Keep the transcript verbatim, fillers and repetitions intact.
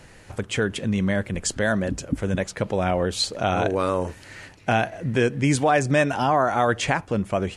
Catholic Church and the American Experiment for the next couple hours. Uh, oh, wow. Uh, the, these wise men are our chaplain, Father